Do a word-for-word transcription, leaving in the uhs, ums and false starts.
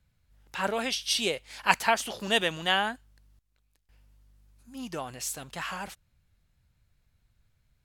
پراهش چیه؟ از ترس تو خونه بمونن؟ میدانستم که حرف